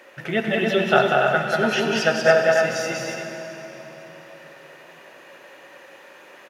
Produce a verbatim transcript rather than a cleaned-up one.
Секретный результат к концу шестьдесят пятой сессии.